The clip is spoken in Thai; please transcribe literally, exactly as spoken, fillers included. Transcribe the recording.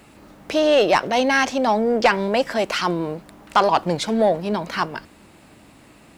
พี่อยากได้หน้าที่น้องยังไม่เคยทำตลอดหนึ่งชั่วโมงที่น้องทำอ่ะ